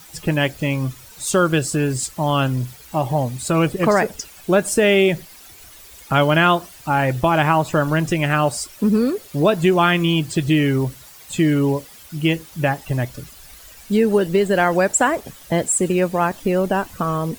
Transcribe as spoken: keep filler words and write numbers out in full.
it's connecting services on a home. So if, if correct. Let's say I went out, I bought a house or I'm renting a house. Mm-hmm. What do I need to do to get that connected? You would visit our website at city of rock hill dot com